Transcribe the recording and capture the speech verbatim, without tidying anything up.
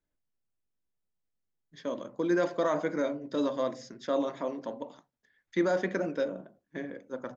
ان شاء الله. كل دي افكار على فكره ممتازه خالص، ان شاء الله نحاول نطبقها. في بقى فكره انت آه، ذكرتها